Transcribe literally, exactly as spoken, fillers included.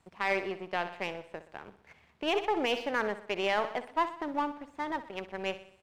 entire EasyDog training system. The information on this video is less than one percent of the information